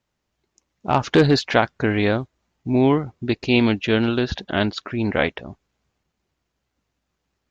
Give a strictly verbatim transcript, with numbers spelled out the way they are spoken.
After his track career, Moore became a journalist and screenwriter.